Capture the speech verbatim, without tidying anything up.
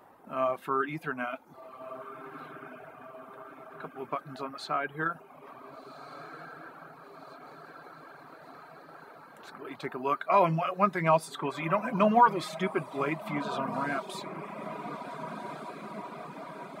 uh, for Ethernet. A couple of buttons on the side here. Just let you take a look. Oh, and one, one thing else that's cool is you don't have no more of those stupid blade fuses on ramps.